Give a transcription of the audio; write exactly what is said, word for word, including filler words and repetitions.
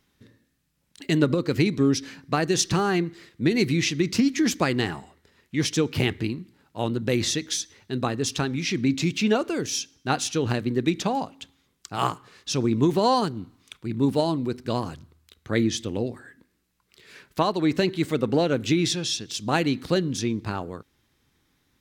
in the book of Hebrews, by this time, many of you should be teachers by now. You're still camping on the basics, and by this time you should be teaching others, not still having to be taught. Ah, so we move on. We move on with God. Praise the Lord. Father, we thank you for the blood of Jesus, its mighty cleansing power.